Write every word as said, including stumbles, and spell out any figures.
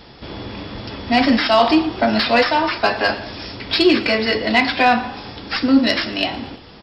Nice and salty from the soy sauce, but the cheese gives it an extra smoothness in the end.